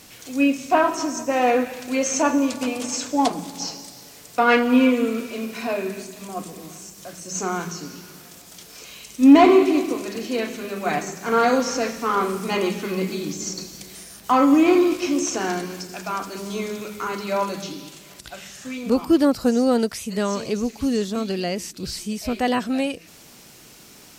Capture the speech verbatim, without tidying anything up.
We felt as though we are suddenly being swamped by new imposed models of society. Many people that are here from the West, and I also found many from the East, are really concerned about the new ideology. Beaucoup d'entre nous en Occident et beaucoup de gens de l'Est aussi sont alarmés